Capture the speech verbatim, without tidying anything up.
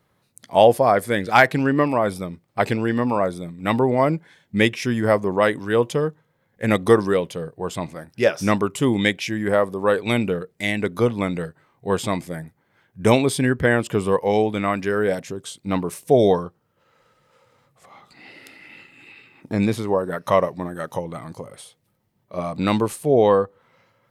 All five things. I can rememorize them. I can rememorize them. Number one, make sure you have the right realtor and a good realtor or something. Yes. Number two, make sure you have the right lender and a good lender or something. Don't listen to your parents because they're old and on geriatrics. Number four, fuck. And this is where I got caught up when I got called out in class. Uh, number four,